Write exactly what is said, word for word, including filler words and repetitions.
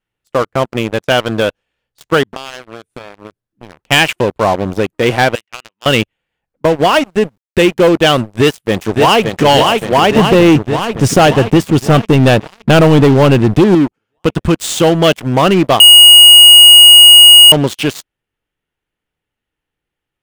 store company that's having to scrape by with, uh, with you know, cash flow problems. Like, they have a ton of money. But why did they go down this venture? This why venture? Why, why did why, they why, decide why, that this was something that not only they wanted to do, but to put so much money behind? Almost just